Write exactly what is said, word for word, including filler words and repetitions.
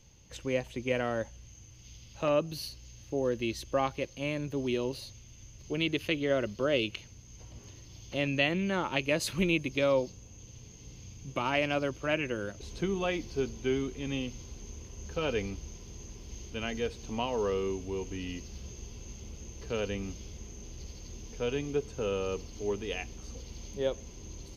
Next we have to get our hubs for the sprocket and the wheels. We need to figure out a brake. And then uh, I guess we need to go buy another Predator. It's too late to do any cutting. Then I guess tomorrow we'll be cutting cutting the tub for the axle. Yep.